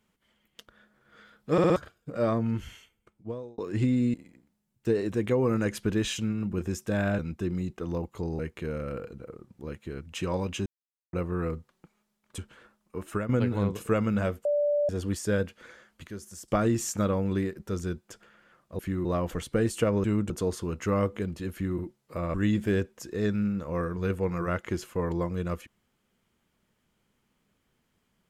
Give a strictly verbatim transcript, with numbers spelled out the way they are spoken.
Uh, um, well, he they they go on an expedition with his dad, and they meet a local like uh like a geologist, whatever. A, a Fremen, like, and Fremen have, as we said, because the spice not only does it, if you allow for space travel, it's also a drug, and if you uh, breathe it in or live on Arrakis for long enough,